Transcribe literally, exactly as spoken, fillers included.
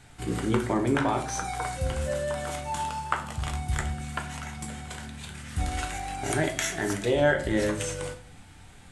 Continue forming the box. All right, and there is